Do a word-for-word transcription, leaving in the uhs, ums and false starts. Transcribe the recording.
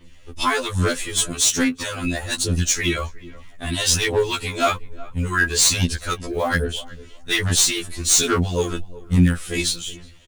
The pile of refuse went straight down on the heads of the trio, and as they were looking up, in order to see to cut the wires, they received considerable of it in their faces.